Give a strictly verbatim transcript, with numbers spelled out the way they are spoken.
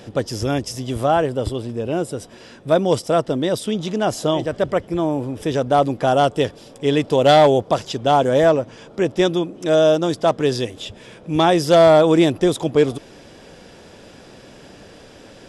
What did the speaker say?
simpatizantes e de várias das suas lideranças, vai mostrar também a sua indignação. Até para que não seja dado um caráter eleitoral ou partidário a ela, pretendo uh, não estar presente. Mas uh, orientei os companheiros do